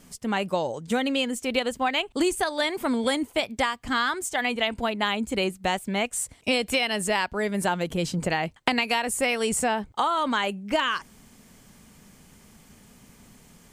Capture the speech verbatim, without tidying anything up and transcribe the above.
to my goal. Joining me in the studio this morning, Lisa Lynn from lynn fit dot com, Star ninety-nine point nine, today's best mix. It's Anna Zapp. Raven's on vacation today. And I gotta say, Lisa, oh my God.